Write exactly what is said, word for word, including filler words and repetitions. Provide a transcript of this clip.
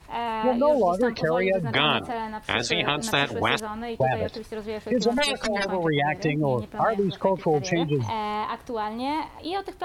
Uh, no longer carry a gun as he hunts that west rabbit. Is America overreacting, or are these cultural changes?